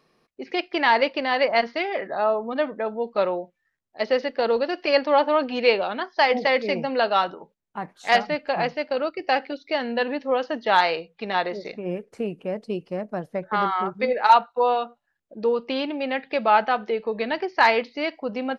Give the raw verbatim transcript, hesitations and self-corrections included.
इसके किनारे किनारे ऐसे अ, मतलब वो करो, ऐसे ऐसे करोगे तो तेल थोड़ा थोड़ा गिरेगा ना, साइड साइड ओके। से एकदम लगा दो। अच्छा ऐसे क, अच्छा। ऐसे करो कि ताकि उसके अंदर भी थोड़ा सा जाए किनारे से। ओके ठीक है ठीक है, परफेक्ट है हाँ बिल्कुल भी। फिर आप अ, दो तीन मिनट के बाद आप देखोगे ना कि साइड से खुद ही